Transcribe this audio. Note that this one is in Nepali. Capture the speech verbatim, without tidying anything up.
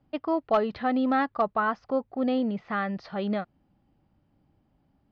को पैठनीमा कपासको कुनै निशान छैन।